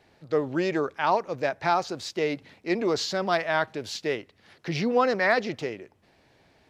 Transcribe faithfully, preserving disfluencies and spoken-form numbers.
the reader out of that passive state into a semi-active state, because you want him agitated.